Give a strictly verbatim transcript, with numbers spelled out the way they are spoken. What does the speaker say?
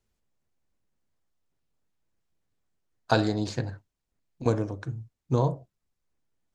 Alienígena. Bueno, lo que... ¿No?